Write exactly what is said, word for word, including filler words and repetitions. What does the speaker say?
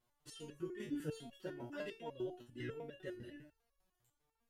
Ils sont développés de façon totalement indépendante des langues maternelles.